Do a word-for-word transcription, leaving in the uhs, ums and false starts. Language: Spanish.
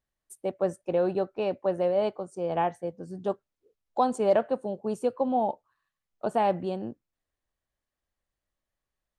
este, pues creo yo que pues debe de considerarse. Entonces yo considero que fue un juicio como, o sea, bien